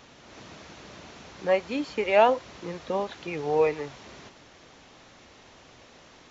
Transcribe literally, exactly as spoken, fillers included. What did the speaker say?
найди сериал ментовские войны